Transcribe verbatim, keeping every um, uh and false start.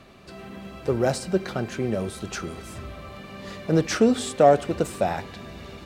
The rest of the country knows the truth. And the truth starts with the fact